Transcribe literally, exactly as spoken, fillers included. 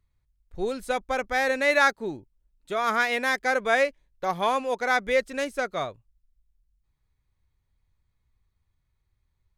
फूलसभ पर पैर नहि राखू! जँ अहाँ एना करबै तऽ हम ओकरा बेच नहि सकब!